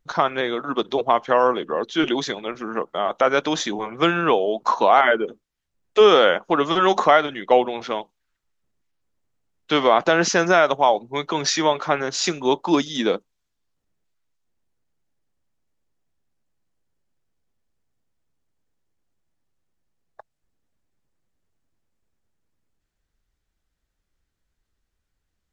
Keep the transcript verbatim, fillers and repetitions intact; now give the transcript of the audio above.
看这个日本动画片儿里边儿最流行的是什么呀？大家都喜欢温柔可爱的，对，或者温柔可爱的女高中生，对吧？但是现在的话，我们会更希望看见性格各异的，